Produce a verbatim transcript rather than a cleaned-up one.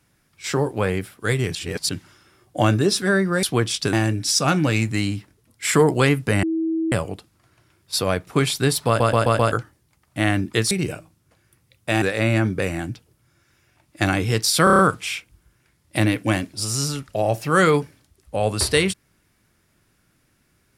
shortwave radio shifts. And on this very radio switch to, and suddenly the shortwave band failed. So I pushed this button and it's radio and the A M band, and I hit search, and it went zzz, all through all the stations.